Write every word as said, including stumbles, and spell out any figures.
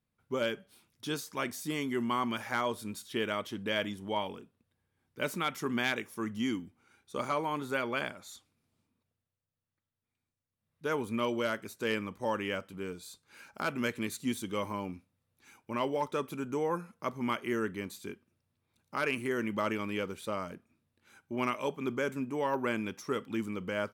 But just like seeing your mama housing shit out your daddy's wallet, that's not traumatic for you. So how long does that last? There was no way I could stay in the party after this. I had to make an excuse to go home. When I walked up to the door, I put my ear against it. I didn't hear anybody on the other side. But when I opened the bedroom door, I ran into Trip, leaving the bathroom.